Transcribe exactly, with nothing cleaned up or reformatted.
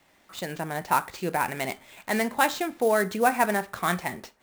options I'm going to talk to you about in a minute. And then question four, do I have enough content?